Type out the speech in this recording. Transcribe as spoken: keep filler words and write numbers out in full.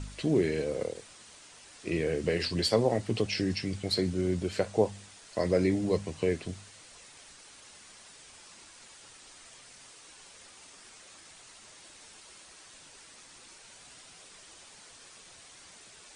tout. Et, euh, et euh, ben, je voulais savoir un peu, toi, tu, tu me conseilles de, de faire quoi? Enfin, d'aller où à peu près et tout.